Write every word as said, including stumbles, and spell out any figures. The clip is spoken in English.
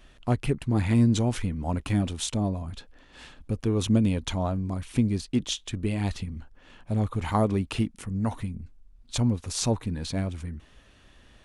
I kept my hands off him on account of Starlight, but there was many a time my fingers itched to be at him, and I could hardly keep from knocking some of the sulkiness out of him.